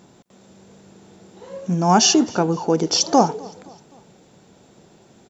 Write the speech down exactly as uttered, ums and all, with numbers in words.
но ошибка выходит что